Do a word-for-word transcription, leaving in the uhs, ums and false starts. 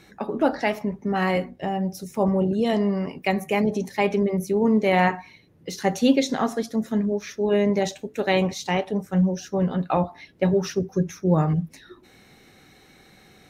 auch übergreifend mal ähm, zu formulieren, ganz gerne die drei Dimensionen der strategischen Ausrichtung von Hochschulen, der strukturellen Gestaltung von Hochschulen und auch der Hochschulkultur.